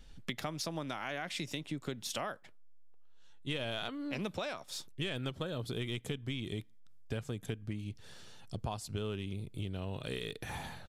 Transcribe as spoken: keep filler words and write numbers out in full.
become someone that I actually think you could start. Yeah, I'm, in the playoffs. Yeah, in the playoffs, it, it could be. It definitely could be a possibility. You know, it,